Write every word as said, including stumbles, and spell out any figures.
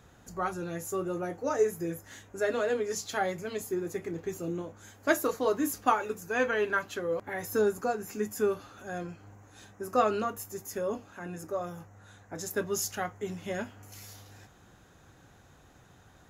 brands and I saw, they were like, what is this? I was like, no, let me just try it, let me see if they're taking the piss or not. First of all, this part looks very very natural. Alright, so it's got this little um it's got a knot detail and it's got a adjustable strap in here.